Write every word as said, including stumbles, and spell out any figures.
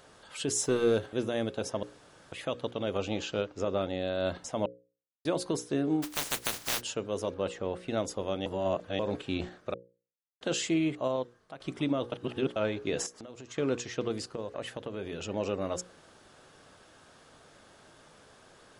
Wszyscy wyznajemy to samo. Światło to najważniejsze zadanie samorządu. W związku z tym trzeba zadbać o finansowanie, o warunki pracy. Też i o taki klimat, który tutaj jest. Nauczyciele czy środowisko oświatowe wie, że może na nas